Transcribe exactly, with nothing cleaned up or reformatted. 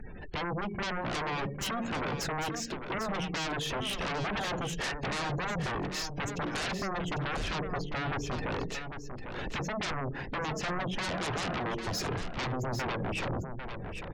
dann sieht man eine tiefere, zunächst unsichtbare Schicht, ein sogenanntes Drei-D-Bild, das die eigentliche Botschaft des Bildes enthält. Das sind dann emotionale Erlebnisse bei diesen Bilderbüchern.